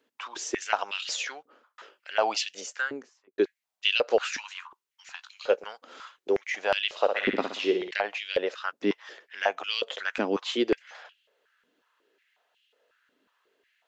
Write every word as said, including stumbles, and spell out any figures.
tous ces arts martiaux, là où ils se distinguent, c'est que tu es là pour survivre, en fait, concrètement. Donc tu vas aller frapper les parties génitales, tu vas aller frapper la glotte, la carotide.